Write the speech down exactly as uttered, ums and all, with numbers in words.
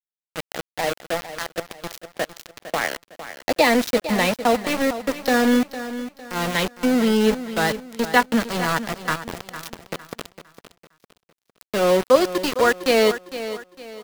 Again, she has a nice, healthy root system, uh, nice and leaves, but she's definitely not as happy. So those are the orchids